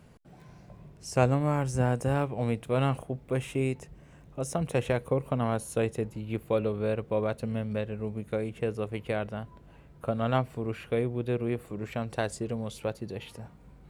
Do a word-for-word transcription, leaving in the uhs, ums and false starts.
سلام و عرض ادب، امیدوارم خوب باشید. خواستم تشکر کنم از سایت دیجی فالوور بابت ممبر روبیکایی که اضافه کردن. کانالم فروشگاهی بوده، روی فروشم تاثیر مثبتی داشته.